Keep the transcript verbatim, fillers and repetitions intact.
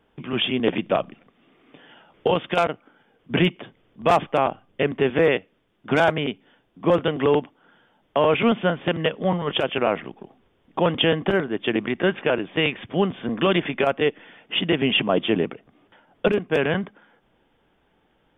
simplu și inevitabil. Oscar, Brit, BAFTA, M T V, Grammy, Golden Globe au ajuns să însemne unul și același lucru. Concentrări de celebrități care se expun, sunt glorificate și devin și mai celebre. Rând pe rând,